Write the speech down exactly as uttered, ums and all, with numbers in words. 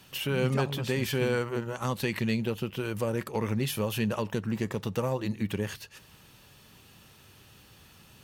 Uh, met deze uh, aantekening dat het uh, waar ik organist was in de Oud-Katholieke Kathedraal in Utrecht.